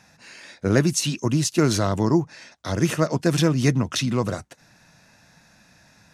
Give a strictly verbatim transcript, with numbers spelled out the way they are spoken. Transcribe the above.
Levicí odjistil závoru a rychle otevřel jedno křídlo vrat.